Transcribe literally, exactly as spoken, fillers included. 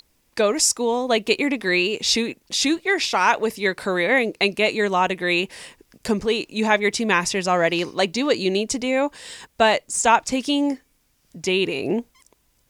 go to school, like get your degree, shoot shoot your shot with your career and, and get your law degree complete. You have your two masters already. Like do what you need to do, but stop taking dating